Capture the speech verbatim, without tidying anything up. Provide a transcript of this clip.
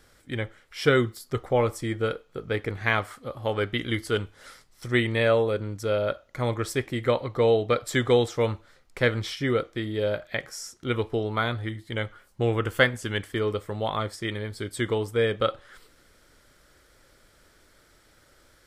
you know, showed the quality that, that they can have at Hull. They beat Luton three nil, and uh, Kamil Grosicki got a goal, but two goals from Kevin Stewart, the uh, ex-Liverpool man, who's, you know, more of a defensive midfielder from what I've seen of him, so two goals there. But